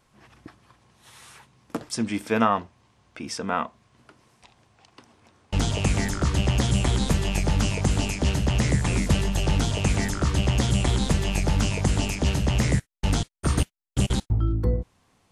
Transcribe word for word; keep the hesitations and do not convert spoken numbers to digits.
Simji Phenom. Peace. I'm out.